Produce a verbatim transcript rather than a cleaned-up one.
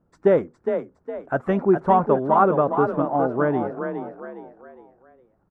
State. I think we've talked a lot about this one already.